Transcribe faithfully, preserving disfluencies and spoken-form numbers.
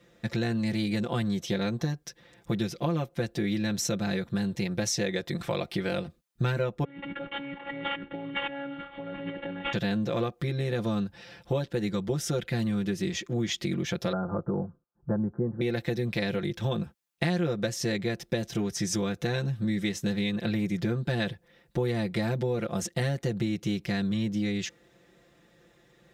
lenni régen annyit jelentett, hogy az alapvető illemszabályok mentén beszélgetünk valakivel. Már a rend alappillére van, hol pedig a boszorkányüldözés új stílusa található. De miként vélekedünk erről itthon? Erről beszélget Petróci Zoltán, művész nevén Lady Dömper, Polyák Gábor, az ELTE bé té ká média és